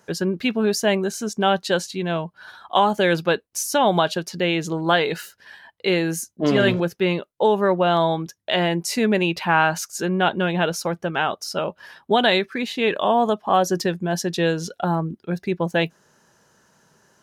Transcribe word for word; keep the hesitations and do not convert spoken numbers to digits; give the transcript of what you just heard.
and people who are saying this is not just, you know, authors, but so much of today's life is dealing mm. with being overwhelmed and too many tasks and not knowing how to sort them out. So one, I appreciate all the positive messages um, with people thanking